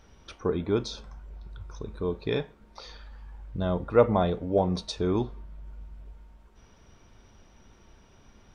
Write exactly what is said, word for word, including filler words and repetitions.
It's pretty good. Click OK. Now grab my wand tool